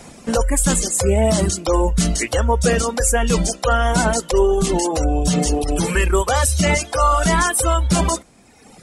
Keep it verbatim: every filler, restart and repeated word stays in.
Lo que estás haciendo, te llamo pero me sale ocupado. Tú me robaste el corazón como